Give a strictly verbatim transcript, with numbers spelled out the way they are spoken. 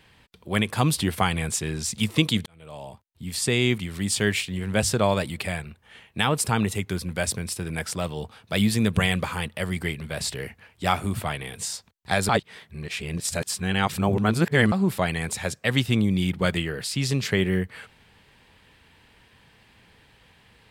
When it comes to your finances, you think you've done it all. You've saved, you've researched, and you've invested all that you can. Now it's time to take those investments to the next level by using the brand behind every great investor, Yahoo Finance. As I Yahoo Finance has everything you need, whether you're a seasoned trader